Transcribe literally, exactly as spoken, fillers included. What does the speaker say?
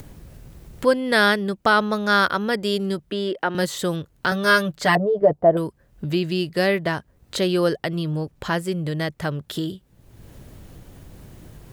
ꯄꯨꯟꯅ ꯅꯨꯄꯥ ꯃꯉꯥ ꯑꯃꯗꯤ ꯅꯨꯄꯤ ꯑꯃꯁꯨꯡ ꯑꯉꯥꯡ ꯆꯅꯤꯒ ꯇꯔꯨꯛ ꯕꯤꯕꯤꯒꯔꯗ ꯆꯌꯣꯜ ꯑꯅꯤꯃꯨꯛ ꯐꯥꯖꯤꯟꯗꯨꯅ ꯊꯝꯈꯤ꯫